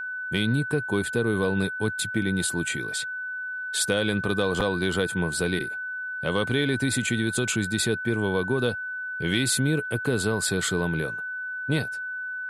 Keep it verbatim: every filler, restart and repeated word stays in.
И никакой второй волны оттепели не случилось. Сталин продолжал лежать в мавзолее. А в апреле тысяча девятьсот шестьдесят первого года весь мир оказался ошеломлен. Нет,